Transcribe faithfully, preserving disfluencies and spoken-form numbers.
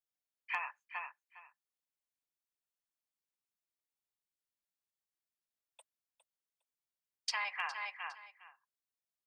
ค่ะค่ะค่ะใช่ค่ะใช่ค่ะใช่ค่ะ